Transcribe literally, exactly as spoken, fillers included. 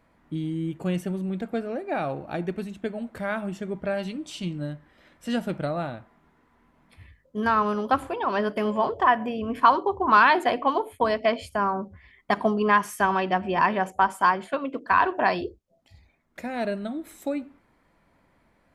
E conhecemos muita coisa legal. Aí depois a gente pegou um carro e chegou pra Argentina. Você já foi pra lá? Não, eu nunca fui, não, mas eu tenho vontade de ir. Me fala um pouco mais aí como foi a questão da combinação aí da viagem, as passagens. Foi muito caro para ir? Cara, não foi